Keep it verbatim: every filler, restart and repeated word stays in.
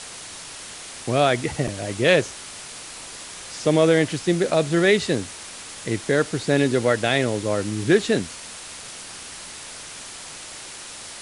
Well, I, I guess. Some other interesting observations. A fair percentage of our dinos are musicians.